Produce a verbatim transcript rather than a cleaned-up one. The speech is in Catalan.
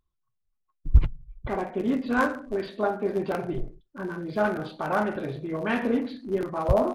Caracteritza les plantes de jardí, analitzant els paràmetres biomètrics i el valor